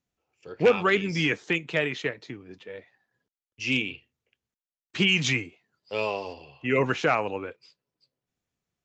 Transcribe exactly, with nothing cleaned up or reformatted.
For what comedies. Rating do you think Caddyshack two is, Jay? G. P G. Oh. You overshot a little bit.